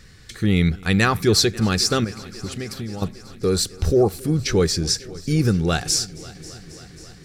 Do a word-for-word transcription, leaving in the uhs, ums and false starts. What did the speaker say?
cream, I now feel sick to my stomach, which makes me want those poor food choices even less.